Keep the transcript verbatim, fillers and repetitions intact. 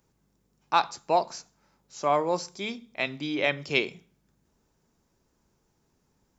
Artbox Swarovski and D M K